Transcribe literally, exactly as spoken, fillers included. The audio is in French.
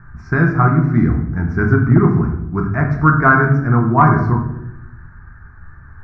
Says how you feel and says it beautifully with expert guidance and a wide assortment.